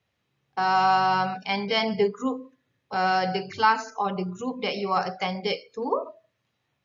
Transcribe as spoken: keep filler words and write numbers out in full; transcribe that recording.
um, and then the group, uh, the class or the group that you are attended to,